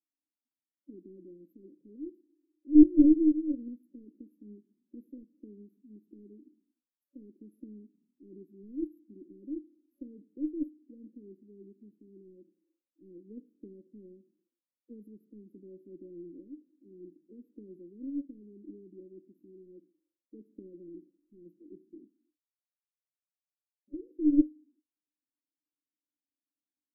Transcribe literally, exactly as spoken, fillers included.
They died in Saint Clements, and then we have a start to see the first students and started start to see all these words and added. So this is one page where you can find out uh, which character is responsible for doing what, and if there is a winning problem, you will be able to find out which diagram has the issue.